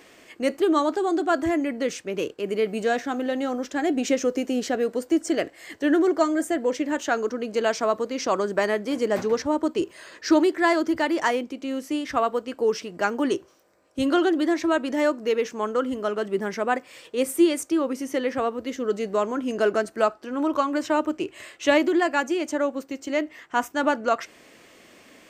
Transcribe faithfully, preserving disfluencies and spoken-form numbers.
নেত্রী মমতা বন্দ্যোপাধ্যায়ের নির্দেশ মেনে এদিনের বিজয় সম্মেলনী অনুষ্ঠানে বিশেষ অতিথি হিসাবে উপস্থিত ছিলেন তৃণমূল কংগ্রেসের বসিরহাট সাংগঠনিক জেলা সভাপতি সরোজ ব্যানার্জি, জেলা যুব সভাপতি শ্রমিক রায় অধিকারী, আইএনটিটিইউসি সভাপতি কৌশিক গাঙ্গুলি, হিঙ্গলগঞ্জ বিধানসভার বিধায়ক দেবেশ মণ্ডল, হিঙ্গলগঞ্জ বিধানসভার এসসি এসটি ওবিসি সেলের সভাপতি সুরজিৎ বর্মন, হিঙ্গলগঞ্জ ব্লক তৃণমূল কংগ্রেস সভাপতি শাহিদুল্লাহ গাজী। এছাড়াও উপস্থিত ছিলেন হাসনাবাদ ব্লক